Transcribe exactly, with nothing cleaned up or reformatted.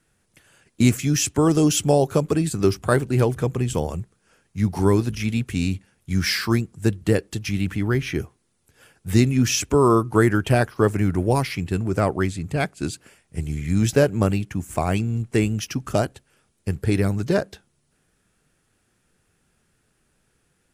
If you spur those small companies and those privately held companies on, you grow the G D P, you shrink the debt to G D P ratio. Then you spur greater tax revenue to Washington without raising taxes, and you use that money to find things to cut and pay down the debt.